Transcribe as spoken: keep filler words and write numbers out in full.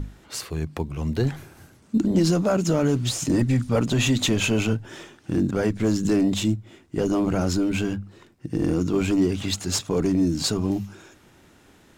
swoje poglądy? No nie za bardzo, ale najpierw bardzo się cieszę, że dwaj prezydenci jadą razem, że odłożyli jakieś te spory między sobą.